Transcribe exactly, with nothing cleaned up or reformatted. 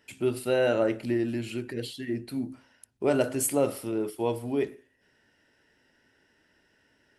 tu peux faire avec les, les jeux cachés et tout. Ouais, la Tesla, faut, faut avouer.